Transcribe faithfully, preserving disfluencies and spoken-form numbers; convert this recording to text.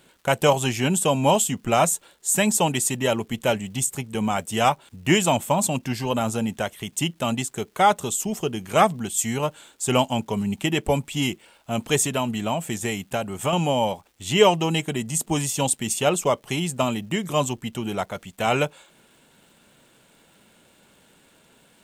quatorze jeunes sont morts sur place, cinq sont décédés à l'hôpital du district de Mahdia, deux enfants sont toujours dans un état critique tandis que quatre souffrent de graves blessures selon un communiqué des pompiers. Un précédent bilan faisait état de vingt morts. J'ai ordonné que des dispositions spéciales soient prises dans les deux grands hôpitaux de la capitale.